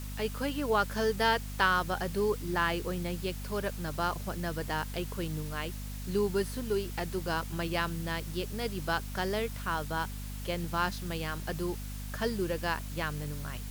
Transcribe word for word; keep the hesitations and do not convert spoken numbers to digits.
ꯑꯩꯈꯣꯏꯒꯤ ꯋꯥꯈꯜꯗ ꯇꯥꯕ ꯑꯗꯨ ꯂꯥꯏ ꯑꯣꯏꯅ ꯌꯦꯛꯊꯣꯔꯛꯅꯕ ꯍꯣꯠꯅꯕꯗ ꯑꯩꯈꯣꯏ ꯅꯨꯡꯉꯥꯏ, ꯂꯨꯕꯁꯨ ꯂꯨꯏ ꯑꯗꯨꯒ ꯃꯌꯥꯝꯅ ꯌꯦꯛꯅꯔꯤꯕ ꯀꯂꯔ ꯊꯥꯕ ꯀꯦꯟꯚꯥꯁ ꯃꯌꯥꯝ ꯑꯗꯨ ꯈꯜꯂꯨꯔꯒ ꯌꯥꯝꯅ ꯅꯨꯡꯉꯥꯏ꯫